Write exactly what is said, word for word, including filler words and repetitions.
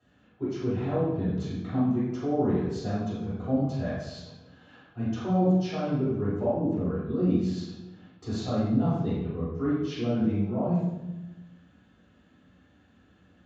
which would help him to come victorious out of the contest, a twelve chambered revolver at least, to say nothing of a breech loading rifle.